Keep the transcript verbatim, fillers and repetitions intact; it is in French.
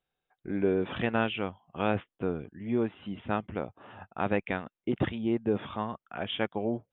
Le freinage reste lui aussi simple avec un étrier de frein à chaque roue.